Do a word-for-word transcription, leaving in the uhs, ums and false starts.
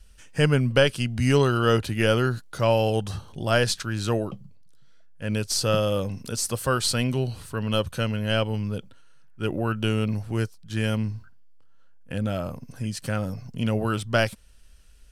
him and Becky Bueller wrote together called Last Resort. And it's uh it's the first single from an upcoming album that, that we're doing with Jim. And uh he's kind of, you know, we're his back